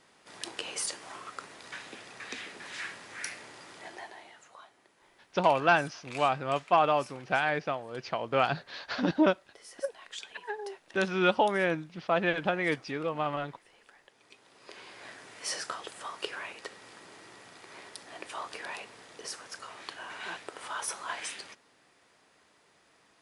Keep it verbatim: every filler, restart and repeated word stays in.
encased in rock. And then I have one. 这好烂俗啊！什么霸道总裁爱上我的桥段。This isn't actually even technical. 但是后面就发现他那个节奏慢慢。This is called fulgurite, and fulgurite is what's called uh, fossilized.